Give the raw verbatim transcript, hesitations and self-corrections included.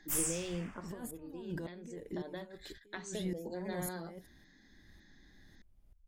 جنين اخد بالليل انزل بتاع ده احسن من ان انا